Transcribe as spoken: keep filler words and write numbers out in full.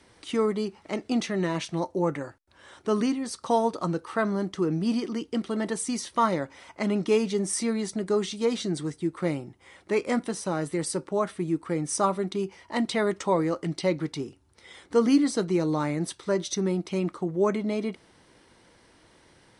security, and international order. The leaders called on the Kremlin to immediately implement a ceasefire and engage in serious negotiations with Ukraine. They emphasized their support for Ukraine's sovereignty and territorial integrity. The leaders of the alliance pledged to maintain coordinated